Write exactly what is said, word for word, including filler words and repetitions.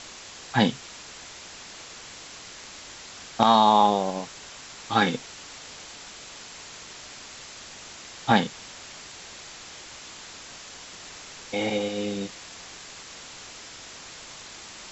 はい。ああ、はい。はい。ええ